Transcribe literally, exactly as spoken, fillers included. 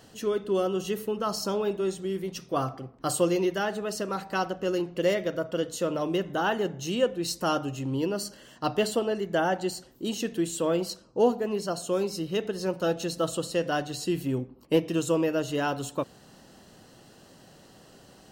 vinte e oito anos de fundação em dois mil e vinte e quatro. A solenidade vai ser marcada pela entrega da tradicional medalha Dia do Estado de Minas a personalidades, instituições, organizações e representantes da sociedade civil. Entre os homenageados com a